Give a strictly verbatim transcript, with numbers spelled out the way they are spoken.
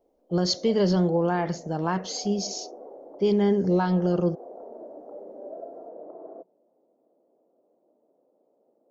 Les pedres angulars de l'absis tenen l'angle rodó.